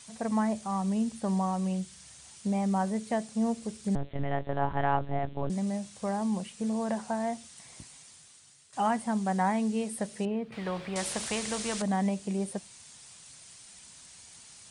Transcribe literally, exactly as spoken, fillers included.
फरमाए आमीन सुम्मा आमीन। मैं माज़रत चाहती हूँ, कुछ दिनों से मेरा गला ख़राब है, बोलने में थोड़ा मुश्किल हो रहा है। आज हम बनाएंगे सफ़ेद लोबिया। सफ़ेद लोबिया बनाने के लिए सब